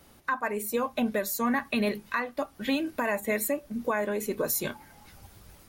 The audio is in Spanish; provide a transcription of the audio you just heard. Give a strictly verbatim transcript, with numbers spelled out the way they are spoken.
Apareció en persona en el Alto Rin para hacerse un cuadro de situación.